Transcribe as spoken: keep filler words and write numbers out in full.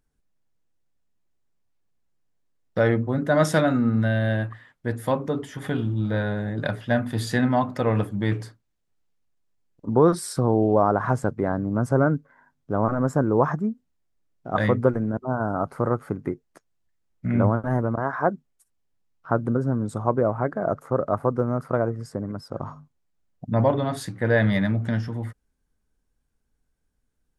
طيب وانت مثلا آه، بتفضل تشوف ال- آه، الافلام في السينما اكتر ولا في البيت؟ بص، هو على حسب يعني. مثلا لو انا مثلا لوحدي، ايوه. افضل ان انا اتفرج في البيت. لو امم. انا هيبقى معايا حد حد مثلا من صحابي او حاجه، أتفر... افضل ان انا اتفرج عليه في السينما الصراحه. انا برضو نفس الكلام، يعني ممكن اشوفه